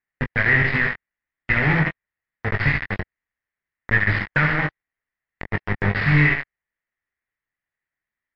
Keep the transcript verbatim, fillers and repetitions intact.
carencia que aún persiste. Necesitamos que se consigue